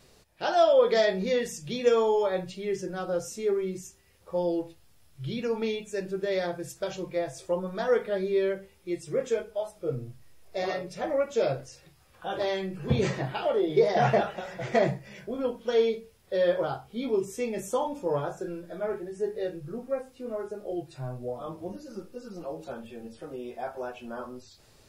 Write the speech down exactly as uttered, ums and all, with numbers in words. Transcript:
Hello again, here's Guido, and here's another series called Guido Meets, and today I have a special guest from America here. It's Richard Osborne. And hello, Richard. Howdy. And we, howdy, yeah. we will play, uh, well, he will sing a song for us, an American, is it a bluegrass tune or is it an old time one? Um, well, this is a, this is an old time tune. It's from the Appalachian Mountains.